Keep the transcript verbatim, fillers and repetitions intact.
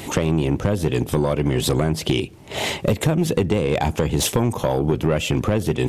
Ukrainian President Volodymyr Zelensky. It comes a day after his phone call with Russian President